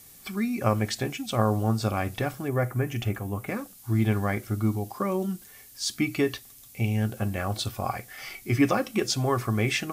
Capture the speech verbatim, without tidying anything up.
three um, extensions are ones that I definitely recommend you take a look at. Read and Write for Google Chrome, Speakit, and Announceify. If you'd like to get some more information